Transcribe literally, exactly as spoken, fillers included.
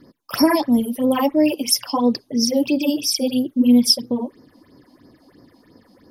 Currently, the library is called Zottidy City Municipal.